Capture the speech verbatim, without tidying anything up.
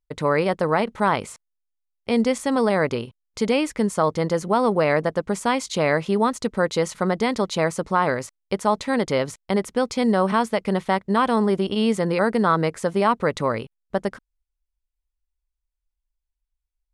at the right price. In dissimilarity, today's consultant is well aware that the precise chair he wants to purchase from a dental chair suppliers, its alternatives, and its built-in know-hows that can affect not only the ease and the ergonomics of the operatory, but the